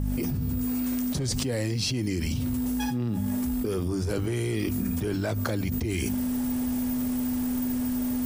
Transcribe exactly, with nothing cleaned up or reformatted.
tout ce qui est ingénierie. Mm. Vous avez de la qualité.